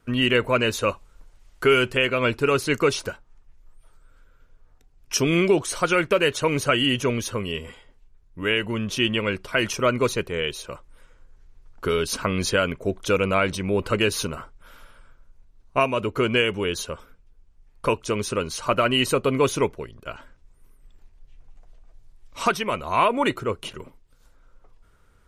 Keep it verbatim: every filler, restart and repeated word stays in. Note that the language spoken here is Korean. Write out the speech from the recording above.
일에 관해서 그 대강을 들었을 것이다. 중국 사절단의 정사 이종성이 왜군 진영을 탈출한 것에 대해서 그 상세한 곡절은 알지 못하겠으나 아마도 그 내부에서 걱정스런 사단이 있었던 것으로 보인다. 하지만 아무리 그렇기로